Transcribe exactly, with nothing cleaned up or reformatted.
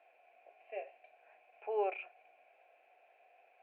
Fifth, pur.